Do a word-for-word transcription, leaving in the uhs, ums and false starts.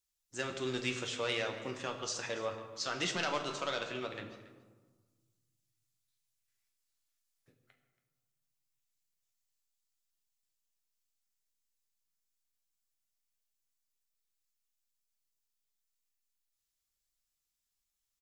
زي ما تقول نضيفة شوية ويكون فيها قصة حلوة، بس ما عنديش مانع برضه اتفرج على فيلم أجنبي.